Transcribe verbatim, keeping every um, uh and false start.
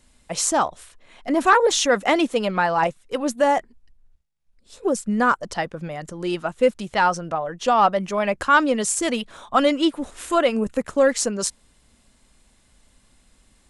myself. And if I was sure of anything in my life, it was that he was not the type of man to leave a fifty thousand dollars job and join a communist city on an equal footing with the clerks in the